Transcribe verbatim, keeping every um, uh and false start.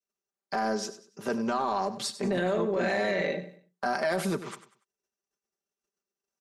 as the Knobs. No way. Uh, after the